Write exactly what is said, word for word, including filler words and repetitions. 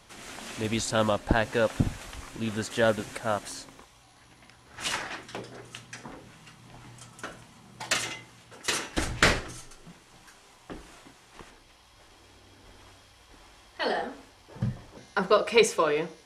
Maybe it's time I pack up, leave this job to the cops. Hello. I've got a case for you.